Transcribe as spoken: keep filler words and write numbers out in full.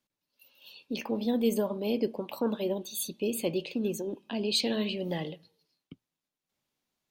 Il convient désormais de comprendre et d'anticiper sa déclinaison à l'échelle régionale.